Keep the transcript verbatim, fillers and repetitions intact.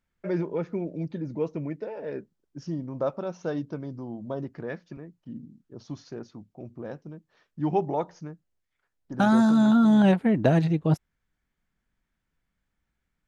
Mas eu acho que um, um que eles gostam muito é, assim, não dá pra sair também do Minecraft, né? Que é sucesso completo, né? E o Roblox, né? Que eles gostam muito Ah, também. é verdade, ele gosta.